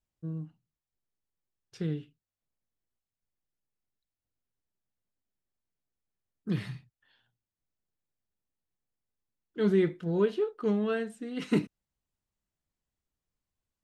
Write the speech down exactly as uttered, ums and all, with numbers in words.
Mm, sí. ¿De pollo? ¿Cómo así?